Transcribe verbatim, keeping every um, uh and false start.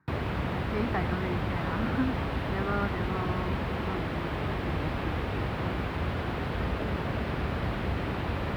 Taste I don't really care lah. never never